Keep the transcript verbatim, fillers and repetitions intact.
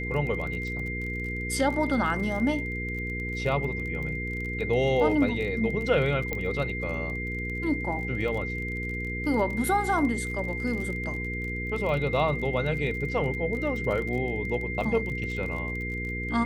그런 걸 많이 했지 나는. 지하보드는 안 위험해? 지하보드도 위험해. 그러니까 너 아니, 만약에 뭐, 너 혼자 여행할 거면 여자니까 그니까 좀 위험하지. 그게 막 무서운 사람도 있을까봐 그게 무섭다. 그래서 아니 난 너 만약에 베트남 올 거면 혼자 오지 말고 너 남편분 어. 계시잖아. 아